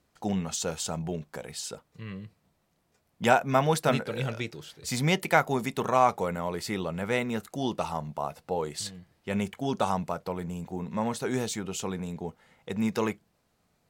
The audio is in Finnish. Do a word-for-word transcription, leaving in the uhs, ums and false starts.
kunnossa jossain bunkkerissa. Mm. Ja mä muistan... Niitä on ihan vitusti. Siis miettikää, kuin vitun raakoinen oli silloin. Ne vei niiltä kultahampaat pois. Mm. Ja niitä kultahampaat oli niin kuin... Mä muistan yhdessä jutussa oli niin kuin, että niitä oli